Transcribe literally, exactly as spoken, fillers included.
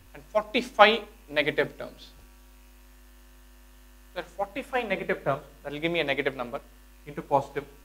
and forty-five negative terms. There are forty-five negative terms, that will give me a negative number into positive